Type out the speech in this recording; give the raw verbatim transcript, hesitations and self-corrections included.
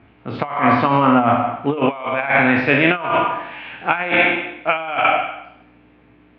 I was talking to someone uh, a little while back, and they said, you know, I, uh,